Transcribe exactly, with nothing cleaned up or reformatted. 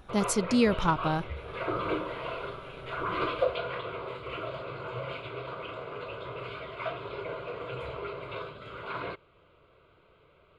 That's a deer, Papa.